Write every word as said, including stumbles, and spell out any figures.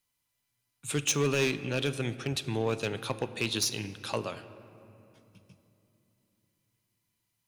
Virtually, none of them print more than a couple pages in color.